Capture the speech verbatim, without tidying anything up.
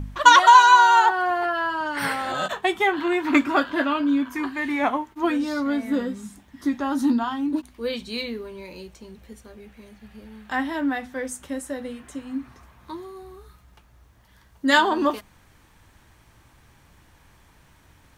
I can't believe I got that on a YouTube video. What year was this? two thousand nine? What did you do when you were eighteen to piss off your parents and Kayla? I had my first kiss at eighteen. Aww. Now I'm a